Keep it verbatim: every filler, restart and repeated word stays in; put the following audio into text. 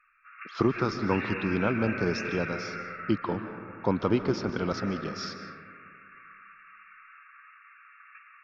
Frutas longitudinalmente estriadas, pico, con tabiques entre las semillas.